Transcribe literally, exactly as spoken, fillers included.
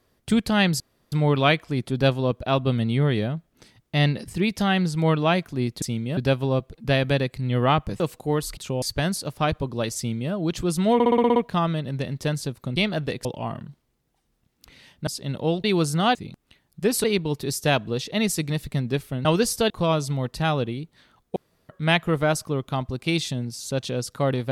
two times more likely to develop albuminuria, and three times more likely to, to develop diabetic neuropathy. Of course, control expense of hypoglycemia, which was more common in the intensive control, came at the control arm. Now, in all, it was not. This was able to establish any significant difference. Now, this study caused mortality or macrovascular complications such as cardiovascular